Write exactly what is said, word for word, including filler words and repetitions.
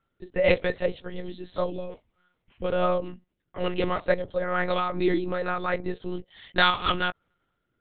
the expectation for him is just so low. But um, I'm gonna get my second player. I ain't gonna lie, Amir, you might not like this one. Now I'm not